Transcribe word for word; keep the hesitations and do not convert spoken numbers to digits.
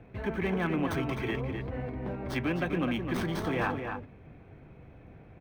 プレミアムもついてくる。自分だけのミックスリストや